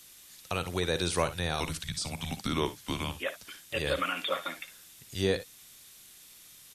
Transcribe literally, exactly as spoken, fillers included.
I don't know where that is right now. I'd have to get someone to look that up. But, um, yeah, it's yeah. imminent, I think. Yeah.